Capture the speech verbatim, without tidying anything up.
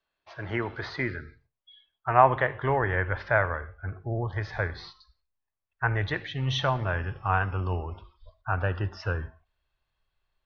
and he will pursue them. And I will get glory over Pharaoh and all his host. And the Egyptians shall know that I am the Lord. And they did so.